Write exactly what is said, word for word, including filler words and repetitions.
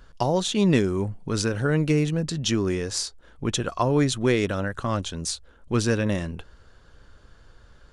All she knew was that her engagement to Julius, which had always weighed on her conscience, was at an end.